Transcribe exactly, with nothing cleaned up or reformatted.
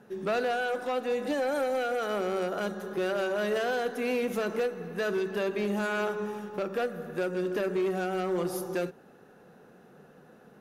بلى قد جاءتك آياتي فكذبت بها فكذبت بها واستكبرت